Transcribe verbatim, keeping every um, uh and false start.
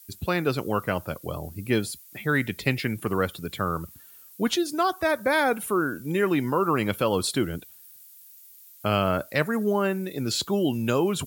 His plan doesn't work out that well. He gives Harry detention for the rest of the term, which is not that bad for nearly murdering a fellow student. Uh, everyone in the school knows